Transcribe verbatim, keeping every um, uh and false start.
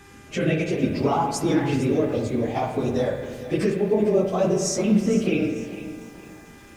Your negativity drops the energy of the aura as you are halfway there. Because we're going to apply the same thinking